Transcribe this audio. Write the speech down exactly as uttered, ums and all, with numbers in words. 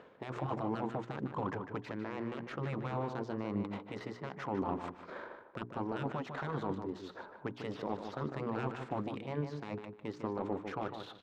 Therefore the love of that good which a man naturally wills as an end is his natural love. But the love which comes of this, which is of something loved for the end's sake, is the love of choice.